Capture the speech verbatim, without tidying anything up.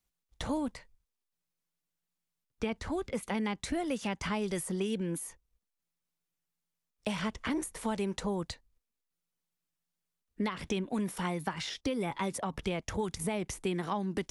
Tod. Der Tod ist ein natürlicher Teil des Lebens. Er hat Angst vor dem Tod. Nach dem Unfall war Stille, als ob der Tod selbst den Raum betritt.